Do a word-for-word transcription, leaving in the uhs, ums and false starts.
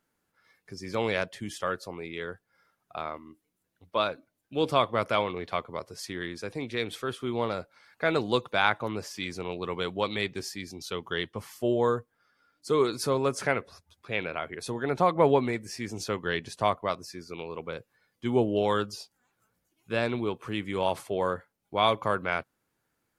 because he's only had two starts on the year. Um, but we'll talk about that when we talk about the series. I think, James, first we want to kind of look back on the season a little bit, what made this season so great before. So, so let's kind of plan it out here. So we're going to talk about what made the season so great, just talk about the season a little bit, do awards, then we'll preview all four wildcard matches.